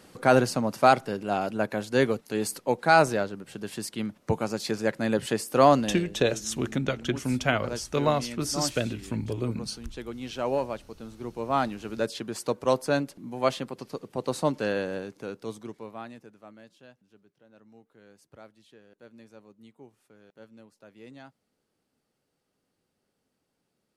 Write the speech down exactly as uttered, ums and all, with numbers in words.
Kadry są otwarte dla, dla każdego. To jest okazja, żeby przede wszystkim pokazać się z jak najlepszej strony. Two tests were conducted from towers. The last was suspended from balloons. Po prostu niczego nie żałować po tym zgrupowaniu, żeby dać siebie sto procent, bo właśnie po to, to, po to są te, te, to zgrupowanie, te dwa mecze, żeby trener mógł sprawdzić pewnych zawodników, pewne ustawienia.